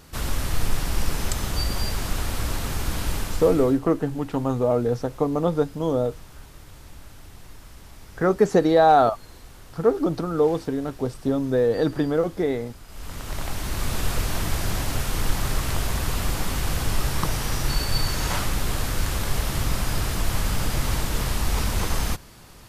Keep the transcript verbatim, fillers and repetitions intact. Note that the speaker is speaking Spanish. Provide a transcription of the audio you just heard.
Solo, yo creo que es mucho más doable, o sea, con manos desnudas. Creo que sería, creo que contra un lobo sería una cuestión de, el primero que,